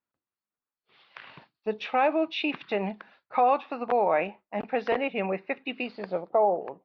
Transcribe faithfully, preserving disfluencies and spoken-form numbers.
The tribal chieftain called for the boy and presented him with fifty pieces of gold.